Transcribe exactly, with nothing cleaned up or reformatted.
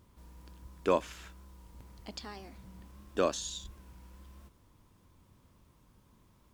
doff, attire, dos.